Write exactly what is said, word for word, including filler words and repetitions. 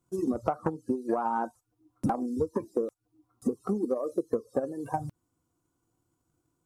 Khi mà ta không chịu hòa đồng với cái trượt để cứu rỗi cái trượt trở nên thanh,